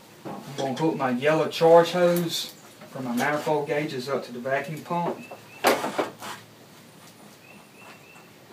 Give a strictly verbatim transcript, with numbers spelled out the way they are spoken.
I'm going to hook my yellow charge hose from my manifold gauges up to the vacuum pump.